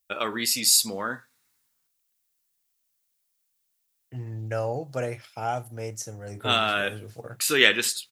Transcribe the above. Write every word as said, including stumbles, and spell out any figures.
A Reese's s'more? No, but I have made some really cool uh, s'mores before. So yeah, just